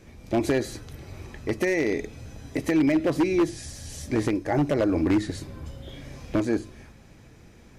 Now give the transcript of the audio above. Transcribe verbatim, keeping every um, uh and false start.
Entonces, este, este alimento así es, les encanta las lombrices. Entonces,